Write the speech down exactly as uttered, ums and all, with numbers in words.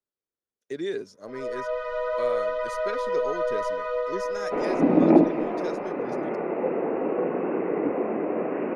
It is. I mean, it's uh, especially the Old Testament. It's not as much in the New Testament, but it's New